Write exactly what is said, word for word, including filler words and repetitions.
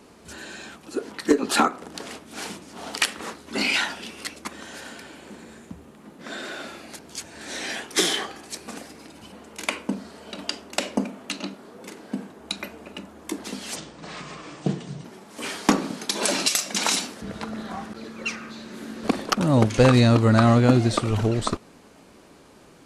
with a little tuck. There. Well, barely over an hour ago, this was a horse